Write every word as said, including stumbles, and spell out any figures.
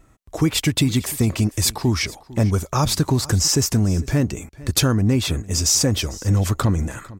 Quick strategic thinking is crucial, and with obstacles consistently impending, determination is essential in overcoming them.